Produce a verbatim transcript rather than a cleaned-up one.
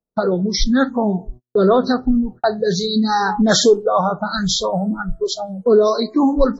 فراموش نکن. ولا تكونوا كالذين نسوا الله فانساهم انفسهم اولئک هم